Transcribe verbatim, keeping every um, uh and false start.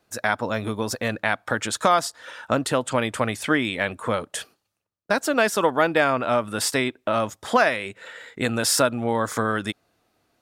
Apple and Google's in-app purchase costs until twenty twenty-three, end quote. That's a nice little rundown of the state of play in this sudden war for the